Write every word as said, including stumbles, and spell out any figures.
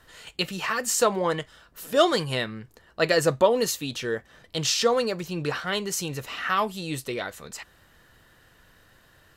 if he had someone filming him, like as a bonus feature, and showing everything behind the scenes of how he used the iPhones.